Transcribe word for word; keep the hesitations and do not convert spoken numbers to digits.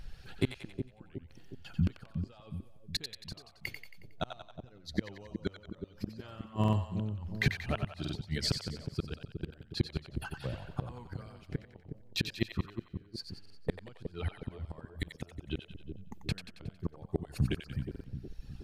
in the morning because of TikTok. Uh, I thought it was go woke. No, God, I just think it's something else today. Well, oh gosh, people, just as much as it hurt my heart, it's time to just turn to walk away from doing it.